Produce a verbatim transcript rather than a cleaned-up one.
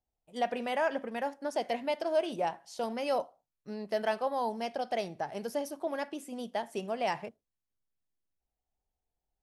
La primera, los primeros, no sé, tres metros de orilla son medio, mm, tendrán como un metro treinta. Entonces eso es como una piscinita sin oleaje.